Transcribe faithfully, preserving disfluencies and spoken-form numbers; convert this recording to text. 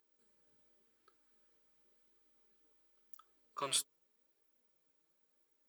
Konst